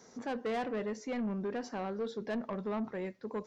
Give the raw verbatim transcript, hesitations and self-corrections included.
Hizkuntza behar berezien mundura zabaldu zuten orduan proiektuko kideek.